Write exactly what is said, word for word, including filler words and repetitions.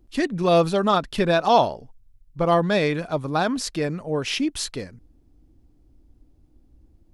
Kid gloves are not kid at all, but are made of lambskin or sheepskin.